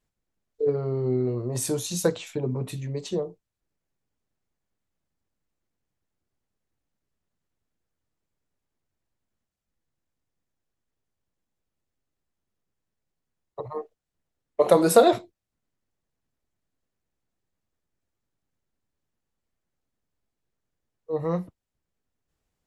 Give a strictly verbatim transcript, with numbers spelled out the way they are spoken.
Euh, mais c'est aussi ça qui fait la beauté du métier, hein. En termes de salaire? Mhm.